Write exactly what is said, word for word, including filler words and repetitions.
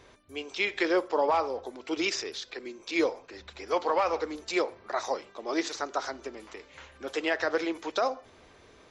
Mentir quedó probado, como tú dices, que mintió, que quedó probado que mintió Rajoy, como dices tan tajantemente. ¿No tenía que haberle imputado?